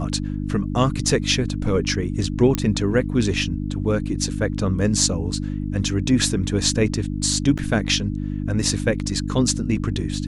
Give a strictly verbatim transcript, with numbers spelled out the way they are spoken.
art, from architecture to poetry, is brought into requisition to work its effect on men's souls and to reduce them to a state of stupefaction, and this effect is constantly produced.